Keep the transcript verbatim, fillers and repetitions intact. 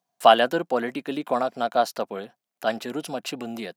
फाल्यां तर पॉलिटिकली कोणाक नाका आसता पळय, तांचेरूच मातशी बंदी येत.